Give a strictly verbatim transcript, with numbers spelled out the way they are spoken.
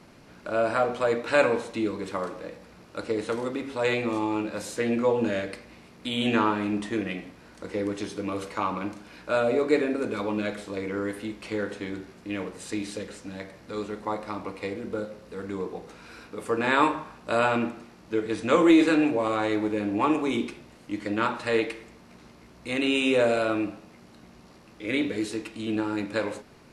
uh, how to play pedal steel guitar today. Okay, so we're going to be playing on a single neck E nine tuning, okay, which is the most common. Uh, you'll get into the double necks later if you care to, you know, with the C six neck. Those are quite complicated, but they're doable. But for now, um, there is no reason why within one week you cannot take any, um, any basic E nine pedal